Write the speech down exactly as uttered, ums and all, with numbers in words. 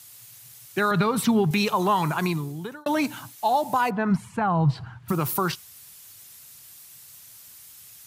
There are those who will be alone. I mean, literally all by themselves for the first